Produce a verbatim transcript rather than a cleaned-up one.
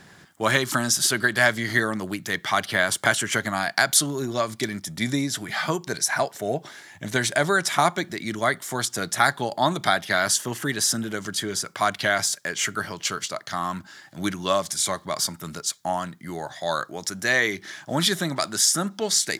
Well, hey, friends, it's so great to have you here on the Weekday Podcast. Pastor Chuck and I absolutely love getting to do these. We hope that it's helpful. If there's ever a topic that you'd like for us to tackle on the podcast, feel free to send it over to us at podcast at sugar hill church dot com, and we'd love to talk about something that's on your heart. Well, today, I want you to think about the simple statement